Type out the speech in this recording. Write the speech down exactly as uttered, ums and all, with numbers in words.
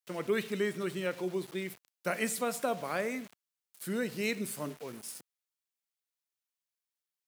schon mal durchgelesen durch den Jakobusbrief. Da ist was dabei für jeden von uns.